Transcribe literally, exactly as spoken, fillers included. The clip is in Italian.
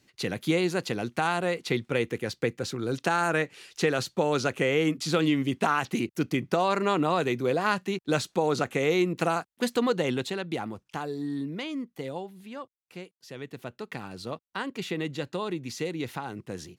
C'è la chiesa, c'è l'altare, c'è il prete che aspetta sull'altare, c'è la sposa che entra, ci sono gli invitati tutti intorno, no? Dai due lati, la sposa che entra. Questo modello ce l'abbiamo talmente ovvio che, se avete fatto caso, anche sceneggiatori di serie fantasy